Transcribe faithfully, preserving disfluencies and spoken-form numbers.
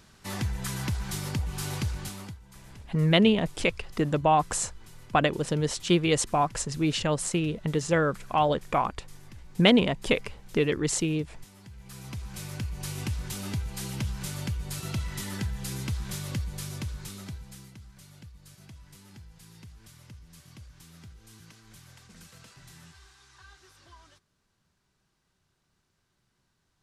And many a kick did the box, but it was a mischievous box, as we shall see, and deserved all it got. Many a kick did it receive.